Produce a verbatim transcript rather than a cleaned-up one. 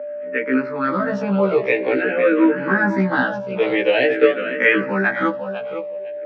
de que los jugadores se involucren con el juego más y más. Debido a esto, el Holacro